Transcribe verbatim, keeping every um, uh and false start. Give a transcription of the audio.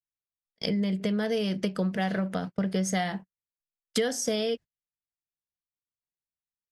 en el tema de, de comprar ropa, porque, o sea, yo sé